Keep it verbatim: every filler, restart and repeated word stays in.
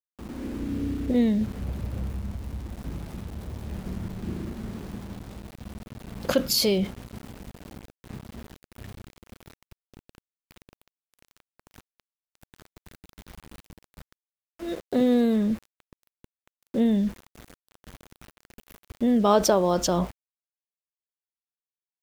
음. 그치. 음, 음, 음, 맞아, 맞아.